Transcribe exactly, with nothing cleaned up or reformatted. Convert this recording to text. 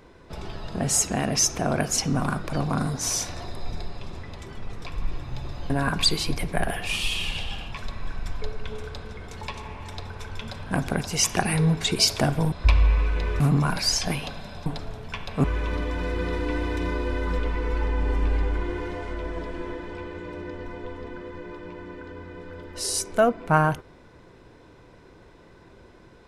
ve své restauraci Malá Provence na nábřeží de Belge naproti starému přístavu v Marseille. Stopa.